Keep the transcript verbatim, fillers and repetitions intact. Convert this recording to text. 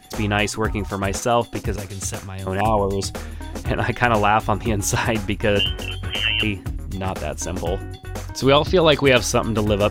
It'd be nice working for myself because I can set my own hours, and I kind of laugh on the inside because it's not that simple. So we all feel like we have something to live up